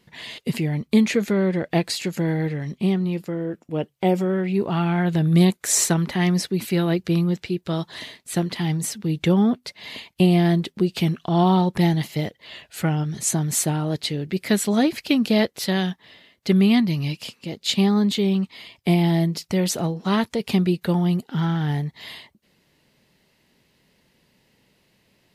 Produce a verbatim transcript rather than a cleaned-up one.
If you're an introvert or extrovert or an ambivert, whatever you are, the mix, sometimes we feel like being with people, sometimes we don't. And we can all benefit from some solitude because life can get uh, demanding, it can get challenging, and there's a lot that can be going on